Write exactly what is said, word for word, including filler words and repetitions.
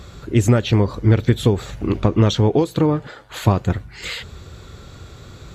из значимых мертвецов нашего острова Фатер.